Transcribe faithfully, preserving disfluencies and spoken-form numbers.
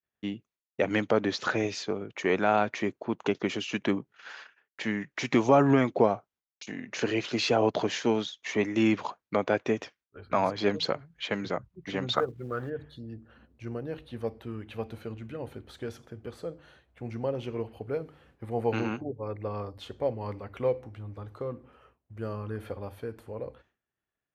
Il y a même pas de stress, heu, tu es là, tu écoutes quelque chose, tu te tu tu te vois loin, quoi. Tu tu réfléchis à autre chose, tu es libre dans ta tête. Et c'est Non, j'aime ça, j'aime ça, et tu j'aime le ça. faire d'une manière qui, d'une manière qui va te, qui va te faire du bien en fait. Parce qu'il y a certaines personnes qui ont du mal à gérer leurs problèmes et vont avoir Mmh. recours à de la, je sais pas moi, à de la clope ou bien de l'alcool ou bien aller faire la fête, voilà.